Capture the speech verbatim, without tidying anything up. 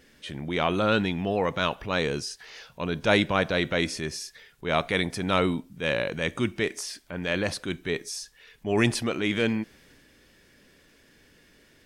We are learning more about players on a day-by-day basis. We are getting to know their their good bits and their less good bits more intimately than